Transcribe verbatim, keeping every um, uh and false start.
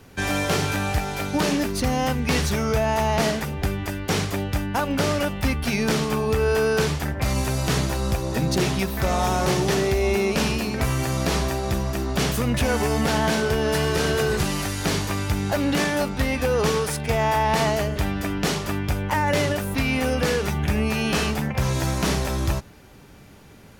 When the time gets right, I'm gonna pick you up and take you far away from trouble, my love. Under a big old sky, out in a field of green,